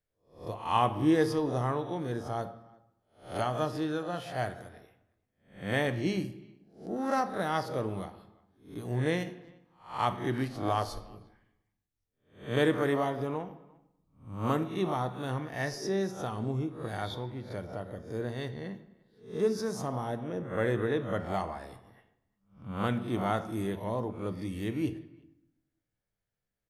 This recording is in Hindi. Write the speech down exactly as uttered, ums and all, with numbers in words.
तो आप भी ऐसे उदाहरणों को मेरे साथ ज्यादा से ज्यादा शेयर करें। मैं भी पूरा प्रयास करूंगा कि उन्हें आपके बीच ला सकूं। मेरे परिवारजनों, मन की बात में हम ऐसे सामूहिक प्रयासों की चर्चा करते रहे हैं जिनसे समाज में बड़े बड़े बदलाव आए हैं। मन की बात की एक और उपलब्धि ये भी है